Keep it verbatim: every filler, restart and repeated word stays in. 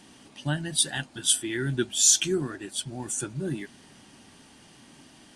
The planet's atmosphere had obscured its more familiar